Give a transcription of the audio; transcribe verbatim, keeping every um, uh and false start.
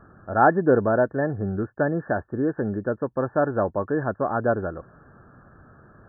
राजदरबारांतल्यान हिंदुस्थानी शास्त्रीय संगीताचो प्रसार जावपाकय हाचो आदार जालो.